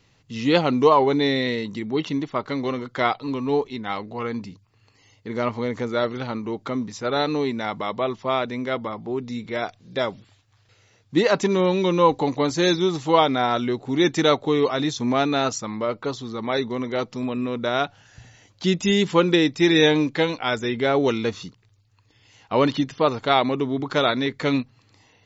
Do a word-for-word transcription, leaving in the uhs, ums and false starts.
je hando a wane girbokin difa kan gona ka ngano ina gorandi irga na fugan kan zavril hando kan bisarano ina babal fa dinga babodi ga dabu bi atino ngono konkonse zuzu fo na le courrier tira koyo ali sumana samba kasu zamai gona ga tumanno da kiti fonde tiriyan kan azaiga wallafi a wani kiti fa ka Amadu Bubakar ne kan